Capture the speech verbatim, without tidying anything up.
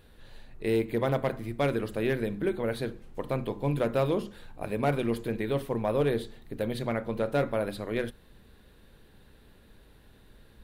eh, que van a participar de los talleres de empleo, que van a ser, por tanto, contratados, además de los treinta y dos formadores que también se van a contratar para desarrollar